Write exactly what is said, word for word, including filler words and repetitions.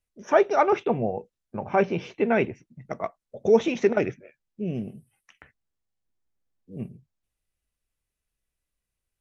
最近あの人もの配信してないですね。なんか、更新してないですね。うん。うん。